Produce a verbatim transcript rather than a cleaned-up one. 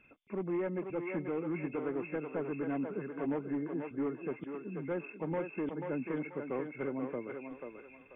Próbujemy dotrzeć do ludzi dobrego serca, żeby nam pomogli zbiórce. Bez pomocy będzie ciężko to zremontować.